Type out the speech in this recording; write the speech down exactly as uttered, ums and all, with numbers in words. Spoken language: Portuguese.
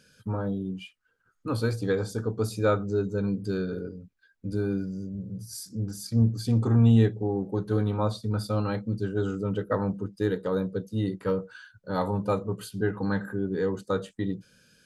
mais. Não sei, se tivesse essa capacidade de, de, de, de- de- de sin- sincronia com, o com o teu animal de estimação, não é? Que muitas vezes os donos acabam por ter aquela empatia, aquela a vontade para perceber como é que é o estado de espírito